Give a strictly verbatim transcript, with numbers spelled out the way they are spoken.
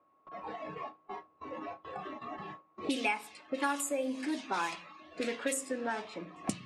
He left without saying goodbye to the crystal merchant.